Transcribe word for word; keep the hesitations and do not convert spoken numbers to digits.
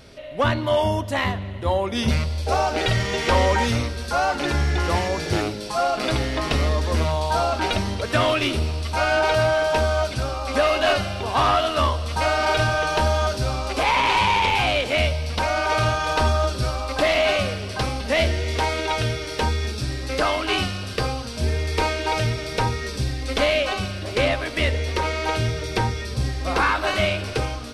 One more time, don't leave, don't leave, don't leave, don't leave, don't leave, don't leave, don't look all alone. Hey, hey, hey, hey, don't leave, hey, every minute, holiday.